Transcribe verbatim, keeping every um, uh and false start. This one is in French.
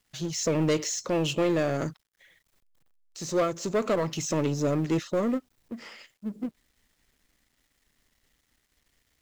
son ex-conjoint, là, tu vois, tu vois comment qu'ils sont les hommes des fois, là.